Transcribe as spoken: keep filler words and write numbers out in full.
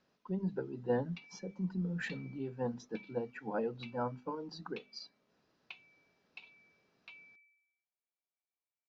Queensberry then set into motion the events that led to Wilde's downfall and disgrace.